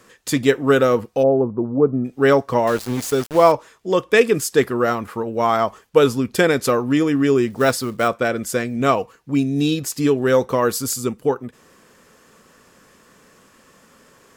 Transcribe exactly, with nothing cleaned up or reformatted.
to get rid of all of the wooden rail cars. And he says, well, look, they can stick around for a while, but his lieutenants are really, really aggressive about that and saying, no, we need steel rail cars. This is important.